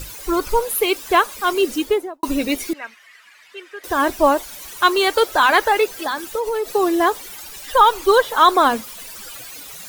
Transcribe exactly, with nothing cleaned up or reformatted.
প্রথম সেটটা আমি জিতে যাব ভেবেছিলাম, কিন্তু তারপর আমি এত তাড়াতাড়ি ক্লান্ত হয়ে পড়লাম। সব দোষ আমার।